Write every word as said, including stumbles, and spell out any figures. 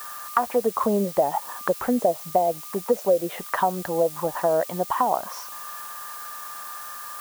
After the queen's death, the princess begged that this lady should come to live with her in the palace.